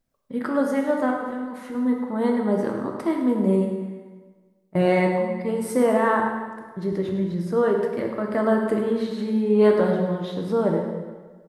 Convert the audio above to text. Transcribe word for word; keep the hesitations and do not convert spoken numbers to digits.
Inclusive, eu tava vendo um filme com ele, mas eu não terminei. É com Quem Será, de dois mil e dezoito, que é com aquela atriz de Edward Mãos de Tesoura.